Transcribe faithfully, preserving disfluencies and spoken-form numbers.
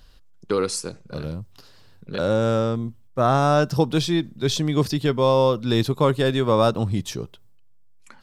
درسته. آره. بعد خب داشتی داشتی میگفتی که با لیتو کار کردی و بعد اون هیت شد.